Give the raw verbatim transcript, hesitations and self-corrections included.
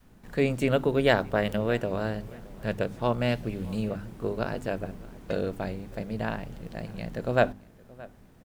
คือจริงๆแล้วกูก็อยากไปนะเว้ยแต่ว่าแต่แต่พ่อแม่กูอยู่นี่ว่ะกูก็อาจจะแบบเออไปไปไม่ได้หรืออะไรเงี้ยแต่ก็แบบ